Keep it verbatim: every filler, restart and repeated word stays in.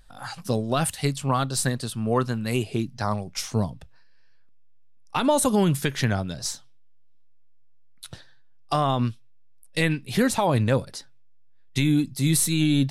the left hates Ron DeSantis more than they hate Donald Trump. I'm also going fiction on this. Um, and here's how I know it. Do you, do you see